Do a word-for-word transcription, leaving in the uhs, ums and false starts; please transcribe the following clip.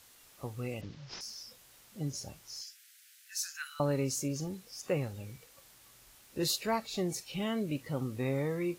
awareness, insights. This is the holiday season. Stay alert. Distractions can become very